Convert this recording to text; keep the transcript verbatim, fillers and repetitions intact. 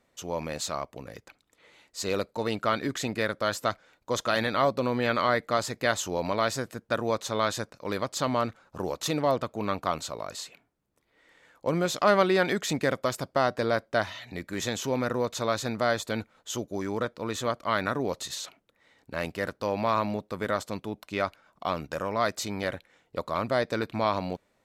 Suomeen saapuneita. Se ei ole kovinkaan yksinkertaista, koska ennen autonomian aikaa sekä suomalaiset että ruotsalaiset olivat saman Ruotsin valtakunnan kansalaisia. On myös aivan liian yksinkertaista päätellä, että nykyisen suomen ruotsalaisen väestön sukujuuret olisivat aina Ruotsissa. Näin kertoo Maahanmuuttoviraston tutkija Antero Leitzinger, joka on väitellyt maahanmuuttoviraston